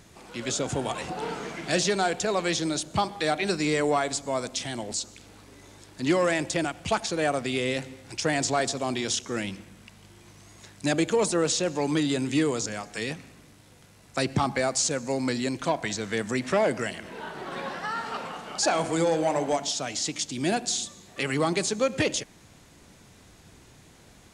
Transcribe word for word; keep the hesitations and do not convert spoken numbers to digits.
Give yourself away. As you know, television is pumped out into the airwaves by the channels, and your antenna plucks it out of the air and translates it onto your screen. Now, because there are several million viewers out there, they pump out several million copies of every program. So if we all want to watch, say, sixty minutes, everyone gets a good picture.